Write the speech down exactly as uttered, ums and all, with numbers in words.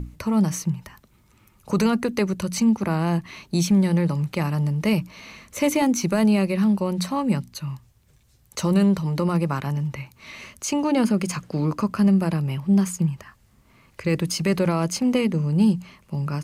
털어놨습니다. 고등학교 때부터 친구라 이십 년을 넘게 알았는데 세세한 집안 이야기를 한 건 처음이었죠. 저는 덤덤하게 말하는데 친구 녀석이 자꾸 울컥하는 바람에 혼났습니다. 그래도 집에 돌아와 침대에 누우니 뭔가